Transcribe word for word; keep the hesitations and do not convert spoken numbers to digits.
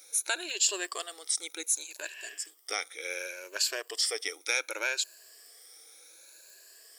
stane, že člověk onemocní plicní hypertenzí? Tak ve své podstatě u té prvé